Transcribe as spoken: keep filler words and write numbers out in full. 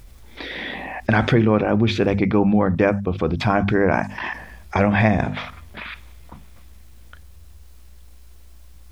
And I pray, Lord, I wish that I could go more in depth, but for the time period, I, I don't have.